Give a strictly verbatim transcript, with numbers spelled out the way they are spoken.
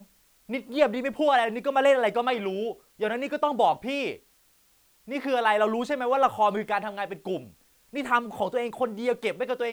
นี่เงียบดิไม่พูดอะไรนี่ก็มาเล่นอะไรก็ไม่รู้อย่างนั้นนี่ก็ต้องบอกพี่นี่คืออะไรเรารู้ใช่ไหมว่าละครคือการทำงานเป็นกลุ่มนี่ทำของตัวเองคนเดียวเก็บไว้กับตัวเอง